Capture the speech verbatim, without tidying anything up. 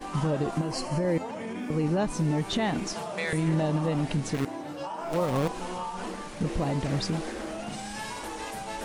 but it must very lessen their chance of marrying men of any consideration in the world, replied Darcy.